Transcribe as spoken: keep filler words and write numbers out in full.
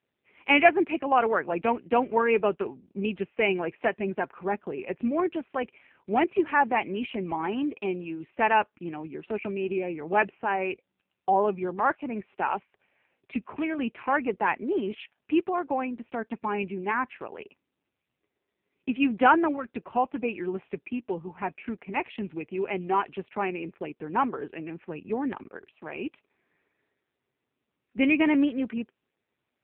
And it doesn't take a lot of work. Like, don't don't worry about the me just saying, like, set things up correctly. It's more just like once you have that niche in mind and you set up, you know, your social media, your website, all of your marketing stuff to clearly target that niche, people are going to start to find you naturally. If you've done the work to cultivate your list of people who have true connections with you and not just trying to inflate their numbers and inflate your numbers, right? Then you're going to meet new people.